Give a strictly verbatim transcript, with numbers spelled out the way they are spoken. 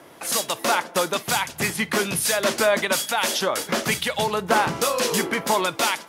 That's not the fact though, the fact is you couldn't sell a burger to Facho. Think you're all of that, you'd be falling back